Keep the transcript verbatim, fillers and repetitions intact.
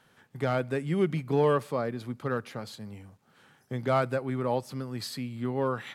God, that you would be glorified as we put our trust in you. And God, that we would ultimately see your